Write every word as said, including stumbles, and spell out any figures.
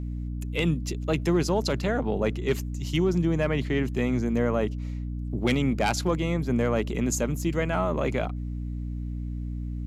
and like the results are terrible. Like if he wasn't doing that many creative things and they're like winning basketball games and they're like in the seventh seed right now, like uh,